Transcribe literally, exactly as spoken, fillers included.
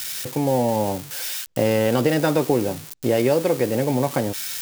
Es como... Eh, no tiene tanto cooldown. Y hay otro que tiene como unos cañones.